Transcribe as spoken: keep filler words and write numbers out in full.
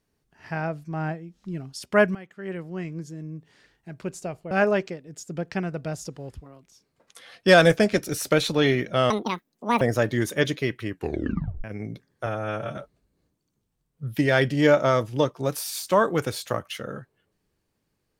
have my, you know, spread my creative wings and, and put stuff where I like it. It's the kind of the best of both worlds. Yeah. And I think it's especially, um, yeah. one of the things I do is educate people, and, uh, the idea of, look, let's start with a structure.